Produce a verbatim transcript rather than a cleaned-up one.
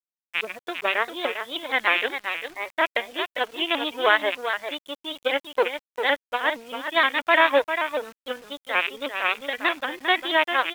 यह तो बड़ा ही अजीब है मैडम, ऐसा पहले कभी नहीं हुआ है कि किसी गेस्ट को दस बार नीचे आना पड़ा हो क्योंकि चाबी ने काम करना बंद कर दिया था।